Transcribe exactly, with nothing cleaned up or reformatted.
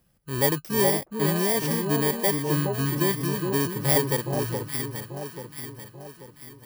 लड़कियां उन्यासी दिनों तक इन बीजों की देखभाल करती हैं।